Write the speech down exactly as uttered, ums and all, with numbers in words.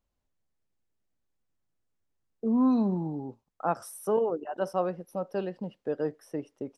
Uh, ach so, ja, das habe ich jetzt natürlich nicht berücksichtigt.